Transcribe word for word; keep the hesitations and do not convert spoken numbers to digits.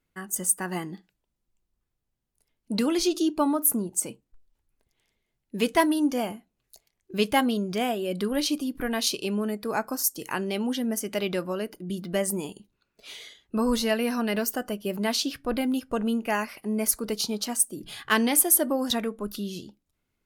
Cesta ven. Důležití pomocníci. Vitamin D. Vitamin D je důležitý pro naši imunitu a kosti a nemůžeme si tedy dovolit být bez něj. Bohužel jeho nedostatek je v našich podnebných podmínkách neskutečně častý a nese sebou řadu potíží.